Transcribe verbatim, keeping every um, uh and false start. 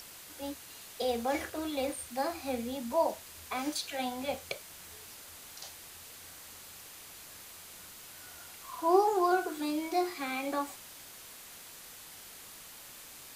be able to lift the heavy bow and string it. Who would win the hand of